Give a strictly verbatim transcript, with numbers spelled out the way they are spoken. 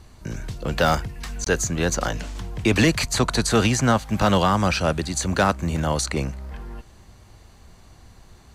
Und da setzen wir jetzt ein. Ihr Blick zuckte zur riesenhaften Panoramascheibe, die zum Garten hinausging.